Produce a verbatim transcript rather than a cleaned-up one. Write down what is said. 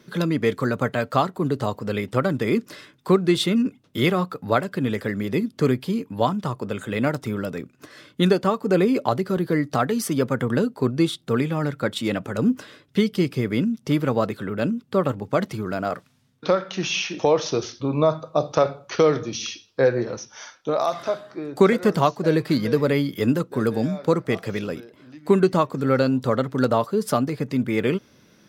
கிழமை மேற்கொள்ளப்பட்ட கார்குண்டு தாக்குதலை தொடர்ந்து குர்திஷின் ஈராக் வடக்கு நிலைகள் மீது துருக்கி வான் தாக்குதல்களை நடத்தியுள்ளது. இந்த தாக்குதலை அதிகாரிகள் தடை செய்யப்பட்டுள்ள குர்திஷ் தொழிலாளர் கட்சி எனப்படும் பி கே கேவின் தீவிரவாதிகளுடன் தொடர்பு படுத்தியுள்ளனர். Turkish forces do not attack Kurdish areas. குறித்த தாக்குதலுக்கு இதுவரை எந்த குழுவும் பொறுப்பேற்கவில்லை. குண்டு தாக்குதலுடன் தொடர்புள்ளதாக சந்தேகத்தின் பேரில்